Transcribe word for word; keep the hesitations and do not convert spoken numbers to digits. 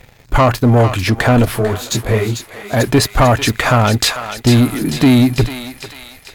part of the mortgage you can afford to pay. Uh, this part you can't. The the the